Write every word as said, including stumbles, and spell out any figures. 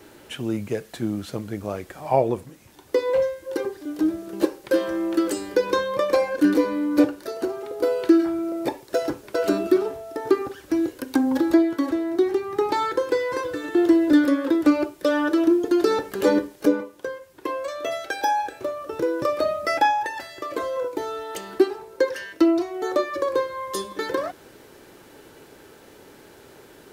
Actually get to something like All of Me.